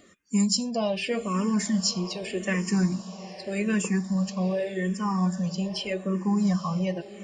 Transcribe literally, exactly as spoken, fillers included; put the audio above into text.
年轻的施华洛世奇就是在这里从一个学徒成为人造水晶切割工业行业的